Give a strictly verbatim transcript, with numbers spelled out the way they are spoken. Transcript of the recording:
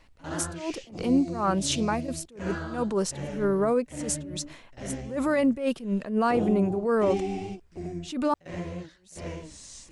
Pedestaled and in bronze, she might have stood with the noblest of her heroic sisters, as liver and bacon enlivening the world. She belonged to the